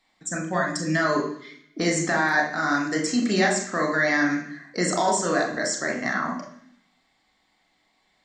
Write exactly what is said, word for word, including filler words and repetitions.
It's important to note is that um, the T P S program is also at risk right now.